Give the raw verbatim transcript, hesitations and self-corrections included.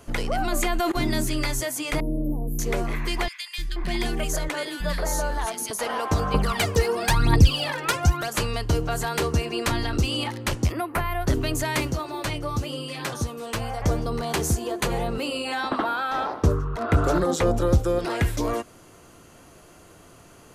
Estoy demasiado buena sin necesidad. Igual tenía tu pelo rizo, pelo lacio. Si hacerlo contigo no tengo una manía. Así me estoy pasando, baby, mala mía. Es que no paro de pensar en cómo me comía. No se me olvida cuando me decía tú eres mía, ma. Con nosotros dos no hay forma.